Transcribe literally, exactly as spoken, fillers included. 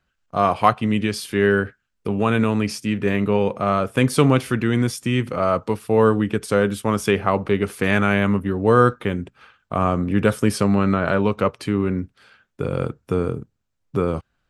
uh, Hockey Media Sphere, the one and only Steve Dangle. Uh, thanks so much for doing this, Steve. Uh, before we get started, I just want to say how big a fan I am of your work, and um, you're definitely someone I, I look up to in the the the